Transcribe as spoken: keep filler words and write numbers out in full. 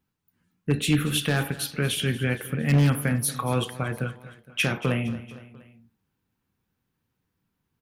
The Chief of Staff expressed regret for any offence caused by the chaplain.